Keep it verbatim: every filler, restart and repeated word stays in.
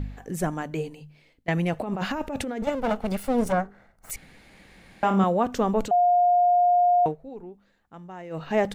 za madeni. Naamini ya kwamba hapa tuna jambo la kujifunza kama watu ambao tuna uhuru ambayo haya